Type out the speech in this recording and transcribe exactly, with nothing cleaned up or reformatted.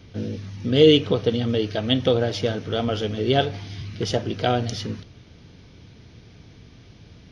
médicos, tenían medicamentos gracias al programa Remediar que se aplicaba en ese entonces.